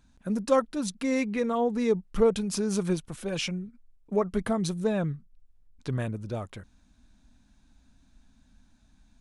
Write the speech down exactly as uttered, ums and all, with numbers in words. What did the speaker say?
And the doctor's gig and all the appurtenances of his profession, what becomes of them?" demanded the doctor.